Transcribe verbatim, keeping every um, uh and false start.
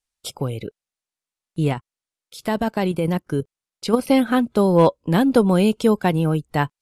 聞こえる。いや、北ばかりでなく、朝鮮半島を何度も影響下に置いた